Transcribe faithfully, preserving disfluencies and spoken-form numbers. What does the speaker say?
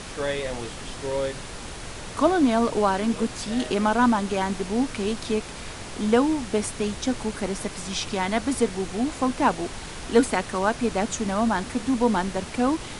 astray and was destroyed. Colonel Warren گوتی ئێمە ڕامان گەیاند بوو کە یەکێک لەو بەستەی چەک و کەرەسە پزیشکیانە بزر بوو بوو فەوتا بوو. لەو ساکەوە پێداچوونەوەمان کرد و بۆمان دەرکەوت